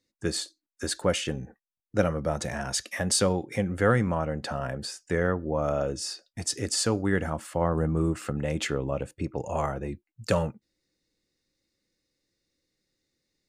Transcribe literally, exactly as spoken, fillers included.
this this question that I'm about to ask. And so in very modern times, there was, it's it's so weird how far removed from nature a lot of people are. They don't